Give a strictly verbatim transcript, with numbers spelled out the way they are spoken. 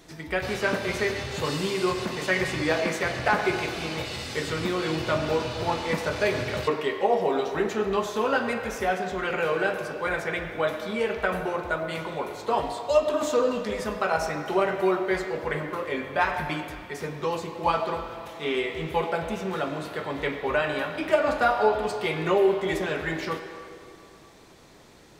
Identificar quizás ese sonido, esa agresividad, ese ataque que tiene el sonido de un tambor con esta técnica. Porque, ojo, los rimshots no solamente se hacen sobre el redoblante, se pueden hacer en cualquier tambor también, como los toms. Otros solo lo utilizan para acentuar golpes, o por ejemplo el backbeat, ese dos y cuatro, eh, importantísimo en la música contemporánea. Y claro está, otros que no utilizan el rimshot